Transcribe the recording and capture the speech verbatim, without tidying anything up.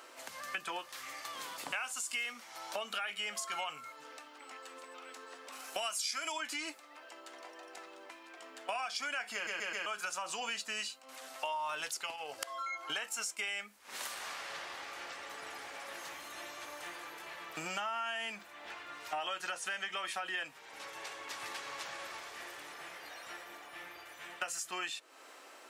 Ich bin tot. Erstes Game von drei Games gewonnen. Boah, ist schöne Ulti. Oh, schöner Kill. Leute, das war so wichtig. Oh, let's go. Letztes Game. Nein. Ah, Leute, das werden wir, glaube ich, verlieren. Das ist durch.